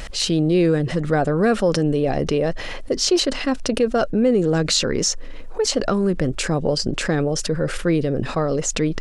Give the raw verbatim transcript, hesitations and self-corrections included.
She knew, and had rather reveled in the idea, that she should have to give up many luxuries, which had only been troubles and trammels to her freedom in Harley Street.